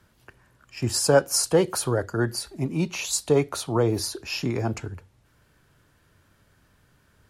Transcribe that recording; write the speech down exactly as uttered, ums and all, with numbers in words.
She set stakes records in each stakes race she entered.